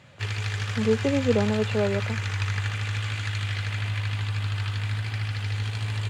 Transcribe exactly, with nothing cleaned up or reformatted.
вызови зеленого человечка